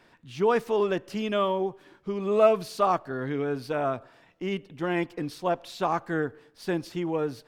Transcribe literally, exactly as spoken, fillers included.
joyful Latino who loves soccer, who has uh, eat, drank, and slept soccer since he was